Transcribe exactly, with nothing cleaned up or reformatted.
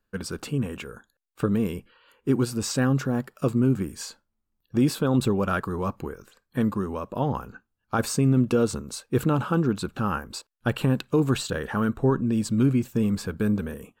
But as a teenager, for me, it was the soundtrack of movies. These films are what I grew up with, and grew up on. I've seen them dozens, if not hundreds of times. I can't overstate how important these movie themes have been to me,